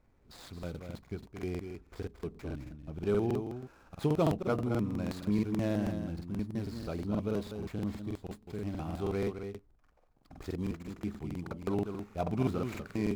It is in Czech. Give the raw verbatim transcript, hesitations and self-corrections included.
své příspěvky před točením na videu. A jsou tam opravdu nesmírně, nesmírně zajímavé zkušenosti, postřehy, názory předních českých podnikatelů. Já budu za všechny